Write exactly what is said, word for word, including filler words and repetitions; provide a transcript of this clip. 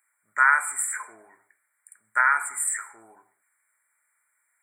basisschool, basisschool.